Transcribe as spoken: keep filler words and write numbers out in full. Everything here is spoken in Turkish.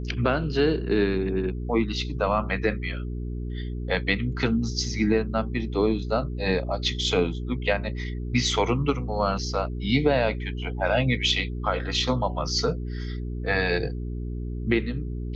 Bence, eee, o ilişki devam edemiyor. Eee, benim kırmızı çizgilerimden biri de o yüzden, eee, açık sözlülük. Yani bir sorun durumu varsa, iyi veya kötü herhangi bir şeyin paylaşılmaması, eee, benim